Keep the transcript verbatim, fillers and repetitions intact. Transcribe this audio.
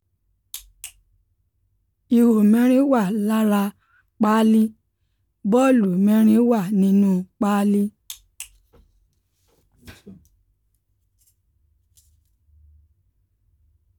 Ihò mẹ́rin wà lára páálí, bọ́ọ̀lù mẹ́rin wà nínú páálí.